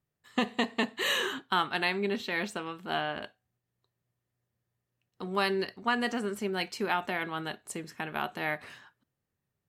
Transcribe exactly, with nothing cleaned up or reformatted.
um, and I'm going to share some of the one one that doesn't seem like too out there and one that seems kind of out there.